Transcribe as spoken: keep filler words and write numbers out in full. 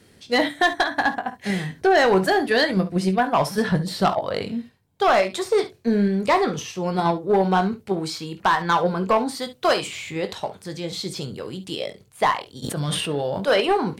嗯，对，我真的觉得你们补习班老师很少哎、欸。对，就是嗯，该怎么说呢？我们补习班呢、啊，我们公司对血统这件事情有一点在意。怎么说？对，因为我们